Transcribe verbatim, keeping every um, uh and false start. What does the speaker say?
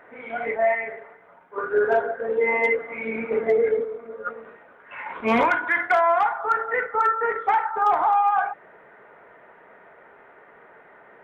मुझको कुछ कुछ शक हो